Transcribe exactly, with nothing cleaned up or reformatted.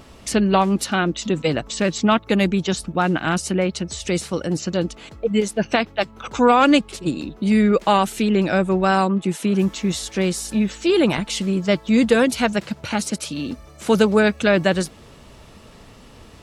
It's a long time to develop. So it's not going to be just one isolated stressful incident. It is the fact that chronically you are feeling overwhelmed, you're feeling too stressed, you're feeling actually that you don't have the capacity for the workload that is